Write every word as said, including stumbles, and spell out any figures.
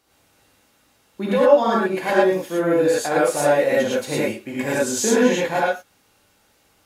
We don't want to be cutting through this outside edge of tape, because as soon as you cut